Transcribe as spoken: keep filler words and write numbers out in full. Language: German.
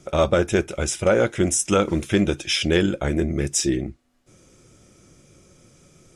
arbeitet als freier Künstler und findet schnell einen Mäzen.